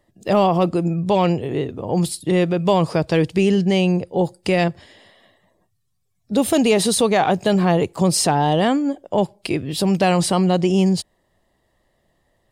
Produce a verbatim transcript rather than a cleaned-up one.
Jag har barn, om, barnskötarutbildning och eh, då funderade så såg jag att den här konserten och som där de samlade in